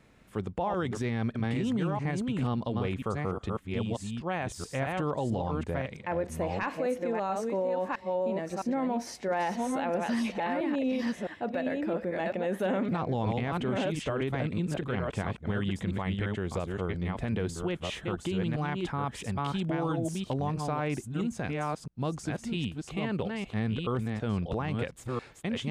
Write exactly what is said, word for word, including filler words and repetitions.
For the bar exam, gaming has become a way for her to feel stress after a long day. I would say halfway through law school, you know, just normal stress, I was like, I need a better coping mechanism. Not long after, she started an Instagram account where you can find pictures of her Nintendo Switch, her gaming laptops and keyboards, alongside incense, mugs of tea, candles, and earth tone blankets. And she